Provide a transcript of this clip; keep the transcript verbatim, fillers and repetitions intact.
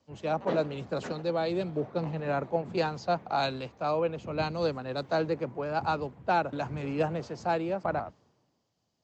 anunciadas por la administración de Biden buscan generar confianza al Estado venezolano de manera tal de que pueda adoptar las medidas necesarias para